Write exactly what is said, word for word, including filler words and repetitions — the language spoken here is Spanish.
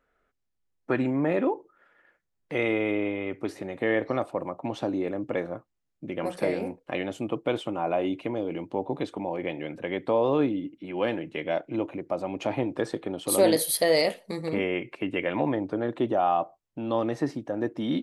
Primero, eh, pues tiene que ver con la forma como salí de la empresa. Digamos Ok, que hay un, hay un asunto personal ahí que me duele un poco, que es como, oigan, yo entregué todo y, y bueno, y llega lo que le pasa a mucha gente, sé que no suele solamente, suceder. Ujú. que, que llega el momento en el que ya no necesitan de ti